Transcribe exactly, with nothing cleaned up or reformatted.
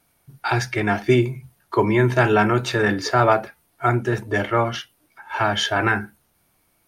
Askenazí comienzan la noche del Sabbat antes de Rosh Hashanah.